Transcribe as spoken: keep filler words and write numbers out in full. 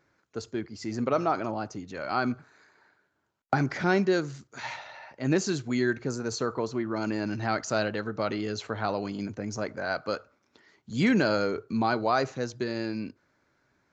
the spooky season. But I'm not going to lie to you, Joe. I'm, I'm kind of, and this is weird because of the circles we run in and how excited everybody is for Halloween and things like that. But, you know, my wife has been